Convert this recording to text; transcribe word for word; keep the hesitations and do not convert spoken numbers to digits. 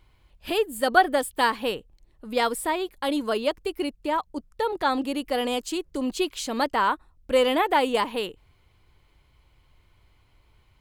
हे जबरदस्त आहे! व्यावसायिक आणि वैयक्तिकरित्या उत्तम कामगिरी करण्याची तुमची क्षमता प्रेरणादायी आहे.